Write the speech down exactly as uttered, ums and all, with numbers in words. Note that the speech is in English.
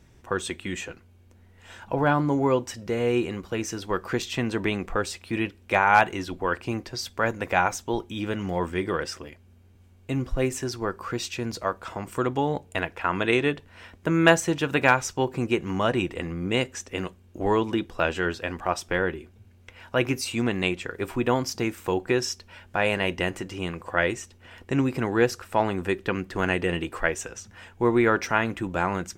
persecution. Around the world today, in places where Christians are being persecuted, God is working to spread the gospel even more vigorously. In places where Christians are comfortable and accommodated, the message of the gospel can get muddied and mixed in worldly pleasures and prosperity. Like it's human nature, if we don't stay focused by an identity in Christ, then we can risk falling victim to an identity crisis, where we are trying to balance